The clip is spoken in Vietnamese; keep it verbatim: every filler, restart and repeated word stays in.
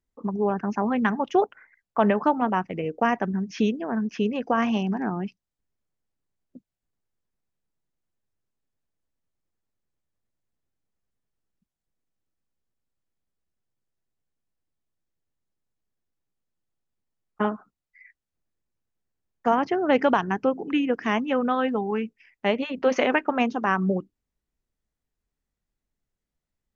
mặc dù là tháng sáu hơi nắng một chút. Còn nếu không là bà phải để qua tầm tháng chín, nhưng mà tháng chín thì qua hè mất rồi. Ờ, có chứ, về cơ bản là tôi cũng đi được khá nhiều nơi rồi. Đấy thì tôi sẽ recommend cho bà một